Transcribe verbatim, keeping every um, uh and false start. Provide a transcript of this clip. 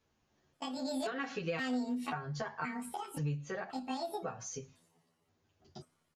La divisione ha filiali in Francia, Austria, Svizzera e Paesi Bassi.